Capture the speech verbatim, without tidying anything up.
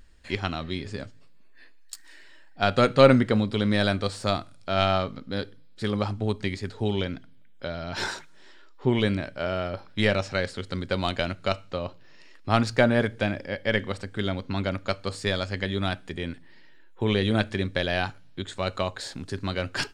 ihanaa biisiä. Ää, to, toinen, mikä mun tuli mieleen tuossa, silloin vähän puhuttiinkin siitä Hullin, ää, Hullin ää, vierasreissuista, mitä mä oon käynyt kattoo. Mä oon nyt käynyt erittäin erikoista kyllä, mutta mä oon käynyt kattoo siellä sekä Unitedin, Hullin ja Unitedin pelejä, yksi vai kaksi, mutta sitten mä oon käynyt